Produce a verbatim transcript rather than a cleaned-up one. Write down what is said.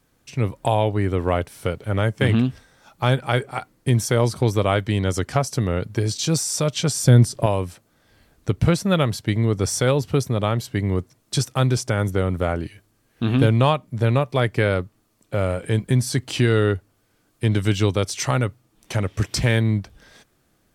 of are we the right fit? And I think mm-hmm. I, I, I in sales calls that I've been as a customer, there's just such a sense of the person that I'm speaking with, the salesperson that I'm speaking with, just understands their own value. Mm-hmm. They're not they're not like a uh, an insecure individual that's trying to kind of pretend